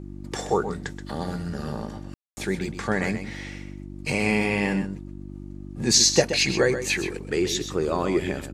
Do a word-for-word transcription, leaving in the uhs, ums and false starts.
important on uh, three D printing, and the steps you write through it. Basically, all you have